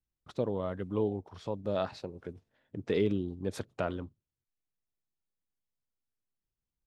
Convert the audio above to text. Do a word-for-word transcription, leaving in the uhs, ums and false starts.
اكتر واجيب له كورسات بقى احسن وكده. انت ايه اللي نفسك تتعلمه؟